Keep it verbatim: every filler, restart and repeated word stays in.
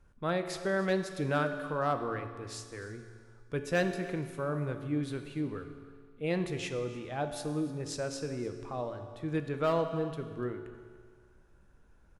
My experiments do not corroborate this theory, but tend to confirm the views of Huber, and to show the absolute necessity of pollen to the development of brood.